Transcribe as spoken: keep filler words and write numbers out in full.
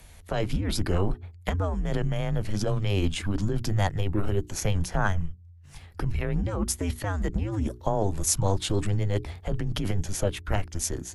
Five years ago, Emmo met a man of his own age who had lived in that neighborhood at the same time. Comparing notes, they found that nearly all the small children in it had been given to such practices.